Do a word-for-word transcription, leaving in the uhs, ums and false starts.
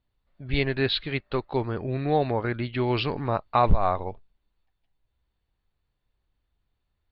Viene descritto come un uomo religioso ma avaro.